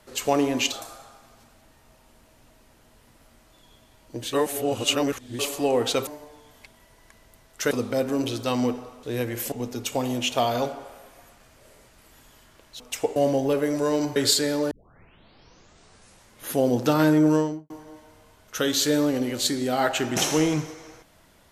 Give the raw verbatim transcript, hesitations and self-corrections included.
twenty inch. So full each floor except for the bedrooms is done with, so you have your with the twenty inch tile. So formal living room, tray ceiling, formal dining room, tray ceiling, and you can see the arch in between.